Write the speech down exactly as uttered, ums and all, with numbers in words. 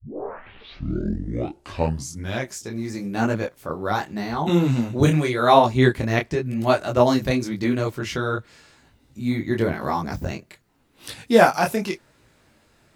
what comes next and using none of it for right now mm-hmm. when we are all here connected and what the only things we do know for sure, you, you're doing it wrong, I think. Yeah, I think it,